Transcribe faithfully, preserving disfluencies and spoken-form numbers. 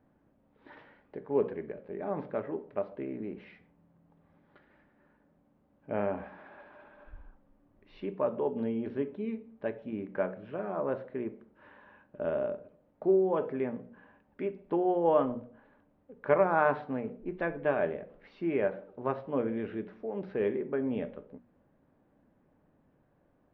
Так вот, ребята, я вам скажу простые вещи. Си-подобные языки, такие как JavaScript, Kotlin, Python, Красный и так далее, все в основе лежит функция либо метод.